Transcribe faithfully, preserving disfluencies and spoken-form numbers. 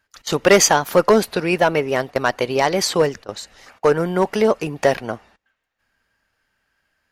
Su presa fue construida mediante materiales sueltos, con un núcleo interno.